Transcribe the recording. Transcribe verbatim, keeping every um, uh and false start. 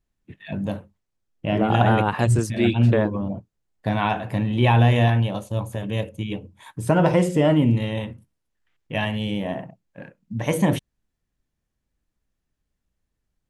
ده يعني لا لا انا الليكتين حاسس كان بيك فعلا. عنده، كان ع... كان ليه عليا يعني آثار سلبية كتير. بس أنا بحس يعني إن، يعني بحس إن